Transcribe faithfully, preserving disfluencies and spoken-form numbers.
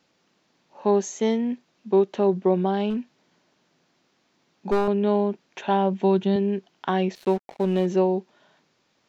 Hyoscine Butylbromide, Gyno Travogen Isoconazole